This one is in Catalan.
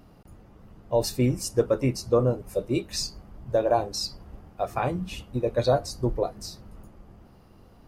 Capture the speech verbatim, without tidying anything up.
Els fills de petits donen fatics, de grans afanys i de casats doblats.